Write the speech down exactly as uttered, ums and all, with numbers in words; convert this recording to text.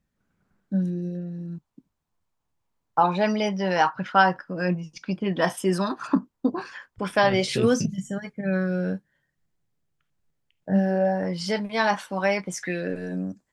Hum, Alors j'aime les deux. Après, il faudra euh, discuter de la saison pour faire les choses. Mais c'est vrai que euh, j'aime bien la forêt parce que